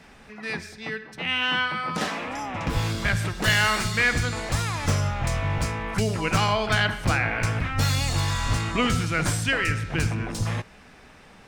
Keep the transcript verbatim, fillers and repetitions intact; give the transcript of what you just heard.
In this here town, mess around in Memphis, fool with all that flash. Blues is a serious business.